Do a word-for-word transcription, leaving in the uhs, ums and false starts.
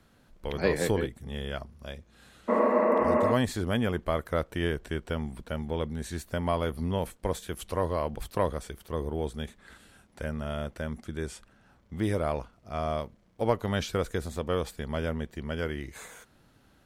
Povedal hej, Sulík, hej, nie ja. Hej. No, tak oni si zmenili párkrát tie, tie, ten, ten volebný systém, ale v, no, proste v troch, alebo v troch asi, v troch rôznych ten, ten Fidesz vyhral. A opakujem ešte raz, keď som sa bavil s tými Maďarmi, tí Maďari